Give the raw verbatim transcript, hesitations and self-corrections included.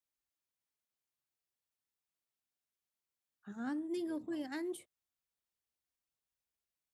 啊，那个会安全